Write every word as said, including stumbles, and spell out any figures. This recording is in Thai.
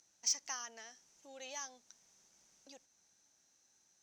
ราชการนะรู้หรือยังหยุด